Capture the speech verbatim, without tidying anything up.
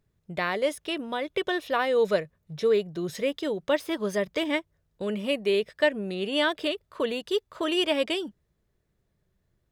Dallas के multiple flyover जो एक दूसरे के ऊपर से गुज़रते हैं, उन्हें देख कर मेरी आँखें खुली की खुली रह गईं।